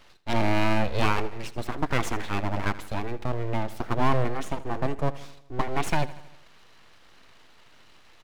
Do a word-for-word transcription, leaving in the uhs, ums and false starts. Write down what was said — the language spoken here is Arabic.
آه يعني مش بيصاحبك عشان حاجة، بالعكس يعني انتوا الصحوبية اللي نشأت ما بينكوا نشأت